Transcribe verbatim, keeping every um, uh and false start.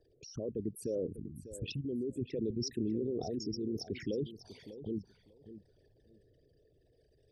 schaut, da gibt es ja verschiedene Möglichkeiten der Diskriminierung. Eins ist eben das Geschlecht. Und